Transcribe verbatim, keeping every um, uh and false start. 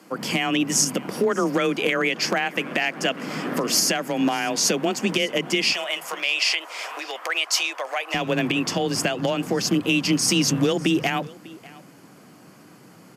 County. This is the Porter Road area. Traffic backed up for several miles. So once we get additional information, we will bring it to you. But right now, what I'm being told is that law enforcement agencies will be out